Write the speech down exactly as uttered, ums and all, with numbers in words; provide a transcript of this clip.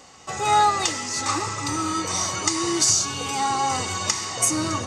掉泪如故乡。